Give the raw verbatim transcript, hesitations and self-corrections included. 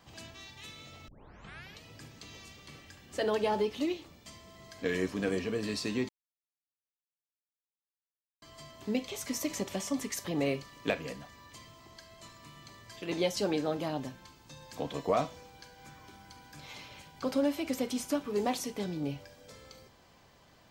Ça ne regardait que lui. Et vous n'avez jamais essayé de... Mais qu'est-ce que c'est que cette façon de s'exprimer? La mienne. Je l'ai bien sûr mise en garde. Contre quoi? Contre le fait que cette histoire pouvait mal se terminer.